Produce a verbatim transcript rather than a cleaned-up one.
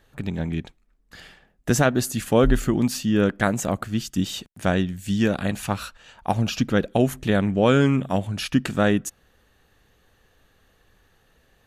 Marketing angeht. Deshalb ist die Folge für uns hier ganz arg wichtig, weil wir einfach auch ein Stück weit aufklären wollen, auch ein Stück weit